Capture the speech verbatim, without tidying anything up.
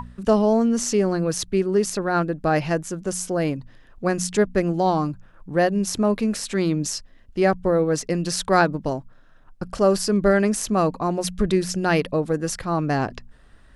The hole in the ceiling was speedily surrounded by heads of the slain, whence dripping long, red and smoking streams. The uproar was indescribable. A close and burning smoke almost produced night over this combat.